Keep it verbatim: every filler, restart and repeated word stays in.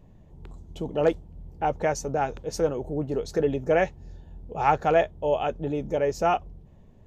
tuug dhalay aabkaas hadaa isagana uu kugu jiro iska delete garee waxa kale oo aad delete gareysaa